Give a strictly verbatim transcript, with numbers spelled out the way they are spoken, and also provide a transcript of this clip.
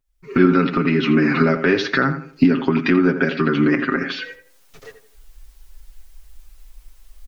Viu del turisme, la pesca i el cultiu de perles negres.